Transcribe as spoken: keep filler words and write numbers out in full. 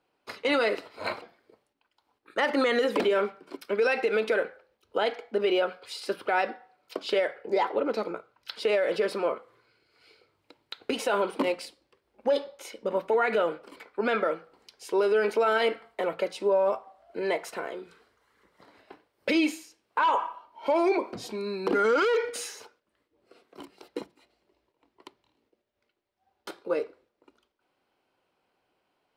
Anyways, that's the end of this video. If you liked it, make sure to like the video, subscribe, share. Yeah, what am I talking about? Share and share some more. Peace out, home snakes. Wait, but before I go, remember, slither and slide, and I'll catch you all next time. Peace out, home snakes. Wait.